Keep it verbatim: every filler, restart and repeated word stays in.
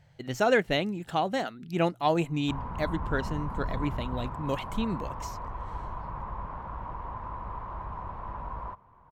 this other thing, you call them. You don't always need every person for everything like most team books.